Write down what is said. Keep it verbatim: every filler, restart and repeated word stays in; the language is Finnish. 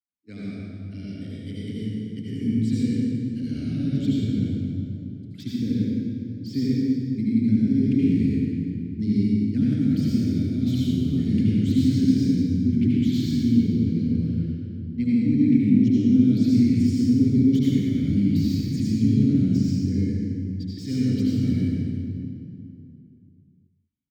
Ja se ajatus, että sitten se, mikä tekee, niin jatkaa sitä kasvua ikään kuin sisäisen pyrkimyksessä hyvinvointipuolella, niin on kuitenkin uskon vähän siihen, että se voi koskettaa ihmisiä, että siinä jotain sitten sellaista